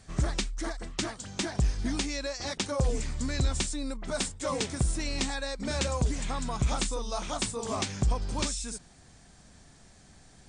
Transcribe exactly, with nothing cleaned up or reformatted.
crack, crack, crack, crack. You hear the echo, man, I've seen the best go. Cause seeing how that meadow, I'm a hustler, hustler. Her push is